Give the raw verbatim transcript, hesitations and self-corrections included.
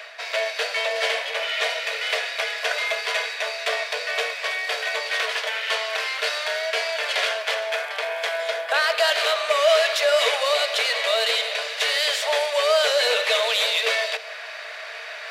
I got my mojo working, but it just won't work on you.